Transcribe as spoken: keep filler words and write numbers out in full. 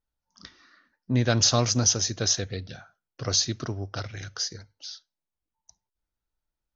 Ni tan sols necessita ser bella, però sí provocar reaccions.